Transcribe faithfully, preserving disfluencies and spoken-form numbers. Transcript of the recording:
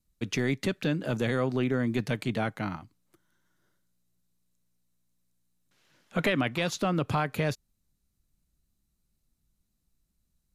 with Jerry Tipton of the Herald Leader and Kentucky dot com. Okay, my guest on the podcast